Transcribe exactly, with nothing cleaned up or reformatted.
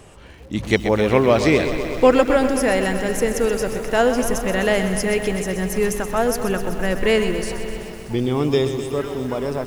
y que por eso lo hacían. Por lo pronto se adelanta el censo de los afectados y se espera la denuncia de quienes hayan sido estafados con la compra de predios. Vinieron de sus tuertos varias